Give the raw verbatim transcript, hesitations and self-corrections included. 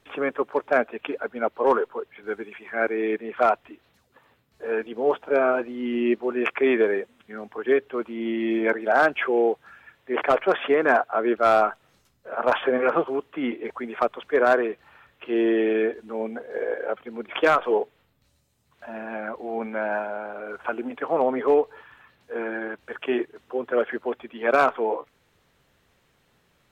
L'elemento importante è che, almeno a parole, poi bisogna verificare nei fatti, eh, dimostra di voler credere in un progetto di rilancio del calcio a Siena, aveva rasserenato tutti e quindi fatto sperare che non eh, avremmo rischiato eh, un uh, fallimento economico, eh, perché Ponte aveva più volte dichiarato